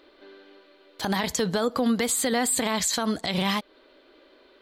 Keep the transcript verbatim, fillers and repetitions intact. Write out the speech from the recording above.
Van harte welkom, beste luisteraars van Radio.